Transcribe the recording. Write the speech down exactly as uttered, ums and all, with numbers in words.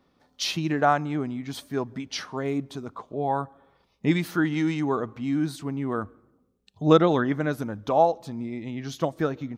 cheated on you and you just feel betrayed to the core. Maybe for you, you were abused when you were little or even as an adult, and you, and you just don't feel like you can